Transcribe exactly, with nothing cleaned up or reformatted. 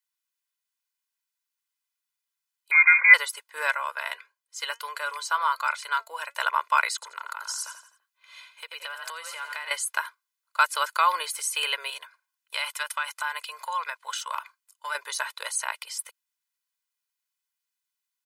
Tietysti pyöräoveen, sillä tunkeudun samaan karsinaan kuhertelevan pariskunnan kanssa. He pitävät toisiaan kädestä, katsovat kauniisti silmiin ja ehtivät vaihtaa ainakin kolme pusua oven pysähtyessä äkisti.